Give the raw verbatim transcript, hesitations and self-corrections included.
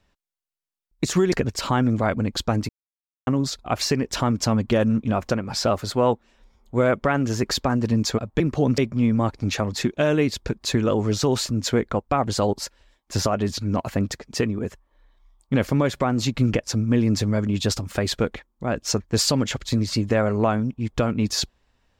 It's really get the timing right when expanding channels. I've seen it time and time again. You know, I've done it myself as well, where a brand has expanded into a big, important, big new marketing channel too early, to put too little resource into it, got bad results, decided it's not a thing to continue with. You know, for most brands, you can get to millions in revenue just on Facebook, right? So there's so much opportunity there alone. You don't need to